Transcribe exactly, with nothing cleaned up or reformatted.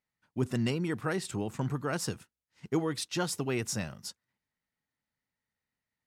with the Name Your Price tool from Progressive. It works just the way it sounds.